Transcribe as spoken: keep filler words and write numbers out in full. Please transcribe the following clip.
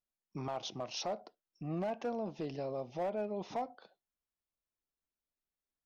Març marçot, nata la vella a la vora del foc.